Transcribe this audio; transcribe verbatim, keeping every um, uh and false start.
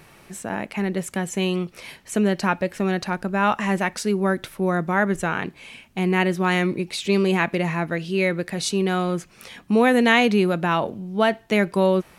Uh, kind of discussing some of the topics I want to talk about has actually worked for Barbizon. And that is why I'm extremely happy to have her here, because she knows more than I do about what their goals